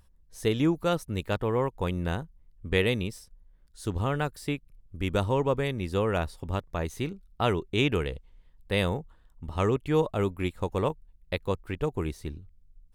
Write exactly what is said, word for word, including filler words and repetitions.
Seleucus নিকাটৰৰ কন্যা Berenice সুভাৰ্ন্নাক্সিক বিবাহৰ বাবে নিজৰ ৰাজসভাত পাইছিল আৰু এইদৰে তেওঁ ভাৰতীয় আৰু গ্ৰীকসকলক একত্ৰিত কৰিছিল।